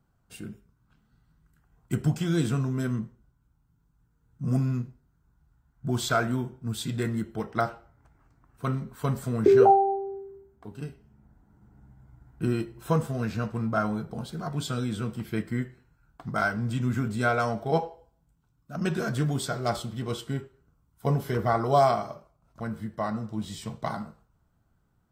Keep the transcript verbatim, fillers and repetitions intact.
Et pour qui raison nous-mêmes, moun Bosalio, nous ces derniers potes là, font font font gens, ok? Et font font gens pour nous bailler une réponse. C'est pas pour cette raison qui fait que, bah, me dit nous aujourd'hui là encore, la mettre Radio Bossal là sous pied parce que faut nous faire valoir point de vue par nous, position par nous.